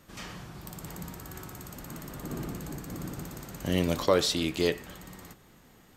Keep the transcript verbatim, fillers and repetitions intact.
And the closer you get,